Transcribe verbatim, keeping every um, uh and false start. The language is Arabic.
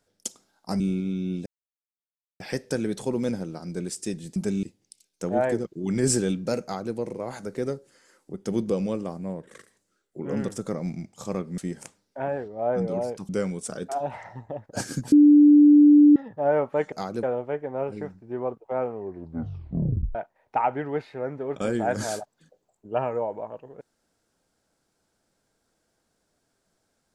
عن الحتة اللي بيدخلوا منها اللي عند الستيج دي، ده اللي التابوت ايوه. كده، ونزل البرق عليه مرة واحدة كده، والتابوت بقى مولع نار، امم. والاندرتيكر قام خرج من فيها. ايوه انا ايوه قلت ايوه. طب دامه ساعتها. ايوه فاكر. عليه. انا فاكر ان انا ايوه. شفت دي برضه فعلا وال- تعابير وش راند اورتون ايوه. ساعتها لا لها رعب حرفيا.